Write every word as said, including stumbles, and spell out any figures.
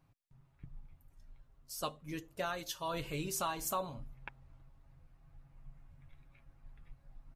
十月芥菜起晒心